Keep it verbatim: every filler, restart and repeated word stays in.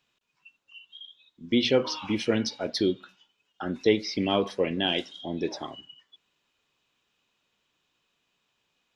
Bishop befriends Atuk and takes him out for a night on the town.